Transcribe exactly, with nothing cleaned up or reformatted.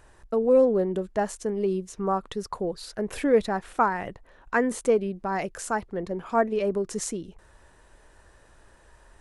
A whirlwind of dust and leaves marked his course, and through it I fired, unsteadied by excitement and hardly able to see.